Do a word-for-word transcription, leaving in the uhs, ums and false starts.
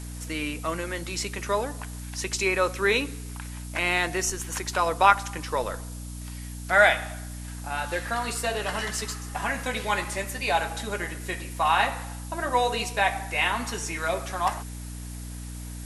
The Onumen D C controller, sixty-eight oh three, and this is the six dollar boxed controller. All right, uh, they're currently set at one thirty-one intensity out of two hundred fifty-five. I'm going to roll these back down to zero, turn off